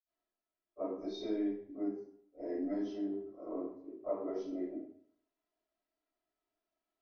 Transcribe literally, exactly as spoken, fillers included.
of the city with a measure of the population movement.